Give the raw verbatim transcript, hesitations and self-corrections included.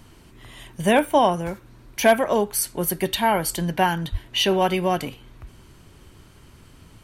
Their father, Trevor Oakes, was a guitarist in the band Showaddywaddy.